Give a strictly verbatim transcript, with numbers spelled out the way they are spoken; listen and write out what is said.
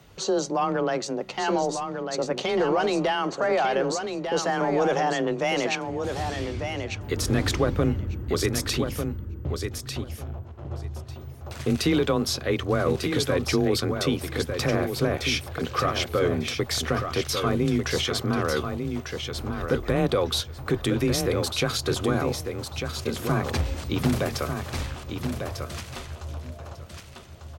Longer legs than the camels, so if it came to running down prey items, this animal would have had an advantage. Its next weapon was its teeth. Was its teeth. Entelodonts ate well because their jaws and teeth could tear flesh and crush bone to extract its highly nutritious marrow. But bear dogs could do these things just as well. In fact, even better. Even better.